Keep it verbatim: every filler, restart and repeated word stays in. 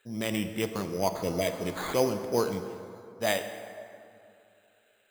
many different walks of life, but it's so important that